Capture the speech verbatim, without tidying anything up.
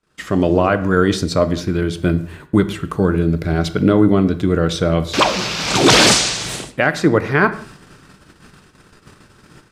from a library, since obviously there's been whips recorded in the past, but no, we wanted to do it ourselves. Actually, what happened